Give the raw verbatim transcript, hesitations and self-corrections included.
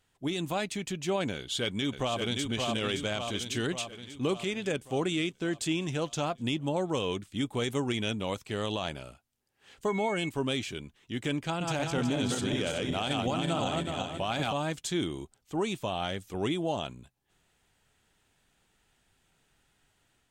We invite you to join us at New Providence Missionary Baptist Church, located at forty-eight thirteen Hilltop Needmore Road, Fuquay-Varina, North Carolina. For more information, you can contact our ministry at nine one nine, five five two, three five three one.